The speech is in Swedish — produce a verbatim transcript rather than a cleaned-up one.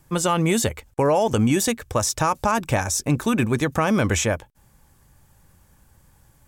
Amazon Music for all the music plus top podcasts included with your Prime membership.